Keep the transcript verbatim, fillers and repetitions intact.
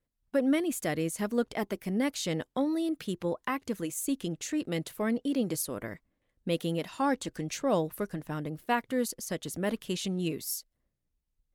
But many studies have looked at the connection only in people actively seeking treatment for an eating disorder, making it hard to control for confounding factors such as medication use.